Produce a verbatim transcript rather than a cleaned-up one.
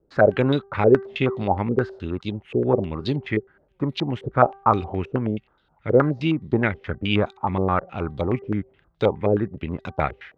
سرگن خالد شیخ محمدس سۭتۍ یِم ژور مُلزِم چھِ تِم چھِ مصطفیٰ الحوثمی، رمزی بن شبیہ عمار البلوچی تہٕ والد بن عطاش۔